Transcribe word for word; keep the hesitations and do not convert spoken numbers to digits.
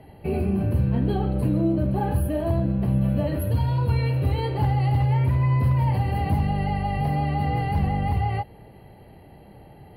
I look to the person that's always been there.